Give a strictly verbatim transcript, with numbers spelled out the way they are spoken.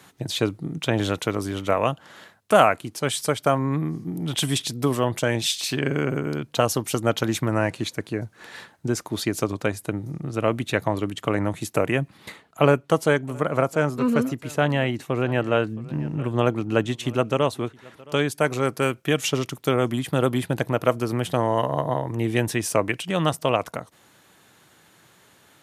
więc się część rzeczy rozjeżdżała. Tak, i coś, coś tam, rzeczywiście dużą część czasu przeznaczaliśmy na jakieś takie dyskusje, co tutaj z tym zrobić, jaką zrobić kolejną historię. Ale to, co jakby wracając do kwestii pisania i tworzenia dla, równolegle dla dzieci i dla dorosłych, to jest tak, że te pierwsze rzeczy, które robiliśmy, robiliśmy tak naprawdę z myślą o, o mniej więcej sobie, czyli o nastolatkach.